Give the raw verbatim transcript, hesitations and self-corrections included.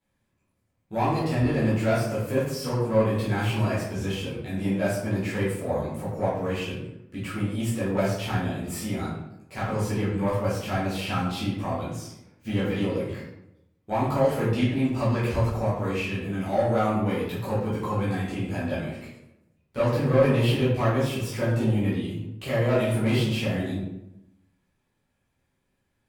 Wang attended and addressed the fifth Silk Road International Exposition and the Investment and Trade Forum for Cooperation between East and West China in Xi'an, capital city of northwest China's Shanxi province, via video link. Wang called for deepening public health cooperation in an all-round way to cope with the COVID nineteen pandemic. Belt and Road Initiative partners should strengthen unity, carry out information sharing, and